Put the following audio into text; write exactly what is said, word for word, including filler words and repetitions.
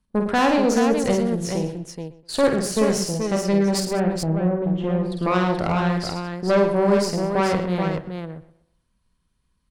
When Prouty was in its infancy, certain citizens had been misled by Mormon Joe's mild eyes, low voice, and quiet manner.